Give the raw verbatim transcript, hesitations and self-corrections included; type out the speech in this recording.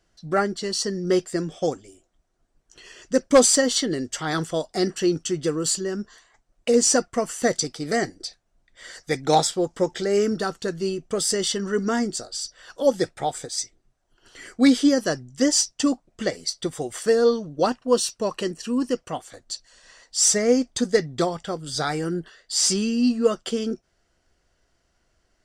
branches and make them holy. The procession and triumphal entry into Jerusalem is a prophetic event. The gospel proclaimed after the procession reminds us of the prophecy. We hear that this took place to fulfill what was spoken through the prophet. Say to the daughter of Zion, see your king